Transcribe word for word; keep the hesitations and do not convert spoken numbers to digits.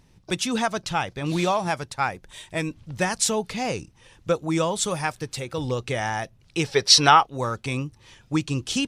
But you have a type, and we all have a type, and that's okay. But we also have to take a look at, if it's not working, we can keep